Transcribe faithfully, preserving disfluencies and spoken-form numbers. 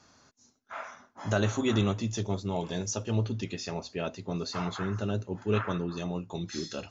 Dalle fughe di notizie con Snowden sappiamo tutti che siamo spiati quando siamo su internet oppure quando usiamo il computer.